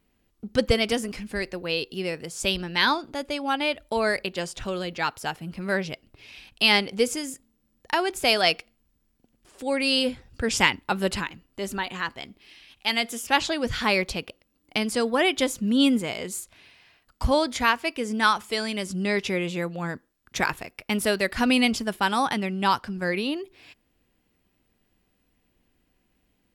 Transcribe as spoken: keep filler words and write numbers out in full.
but then it doesn't convert the way either the same amount that they wanted, or it just totally drops off in conversion. And this is, I would say, like forty percent of the time this might happen. And it's especially with higher ticket. And so what it just means is cold traffic is not feeling as nurtured as your warm traffic. And so they're coming into the funnel and they're not converting.